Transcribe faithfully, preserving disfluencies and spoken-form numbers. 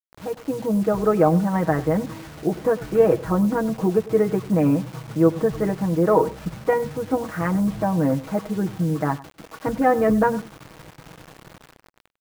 해킹 공격으로 영향을 받은 옵터스의 전현 고객들을 대신해 이 옵터스를 상대로 집단 소송 가능성을 살피고 있습니다. 한편 연방